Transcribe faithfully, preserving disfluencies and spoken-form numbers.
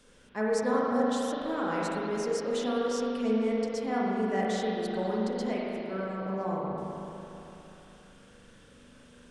I was not much surprised when Missus O'Shaughnessy came in to tell me that she was going to take the girl along.